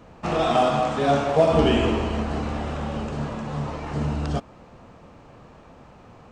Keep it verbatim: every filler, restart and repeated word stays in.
Der Fortbewegung.